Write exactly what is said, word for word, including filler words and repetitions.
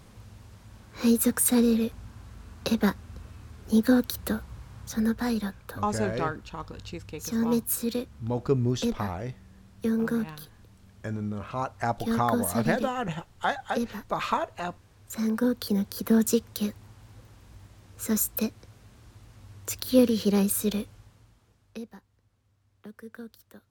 配属されるエヴァに号機とそのパイロット。Also dark chocolate cheesecake as well. 消滅する Mocha mousse pie. よん号機。And then the hot apple cobbler. I've had that. I, I, the hot apple. さん号機の起動実験。そして月より飛来するエヴァろく号機と